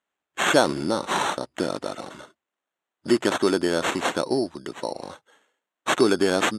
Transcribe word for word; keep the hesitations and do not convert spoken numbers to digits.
känna att döda dem. Vilka skulle deras sista ord vara? Skulle deras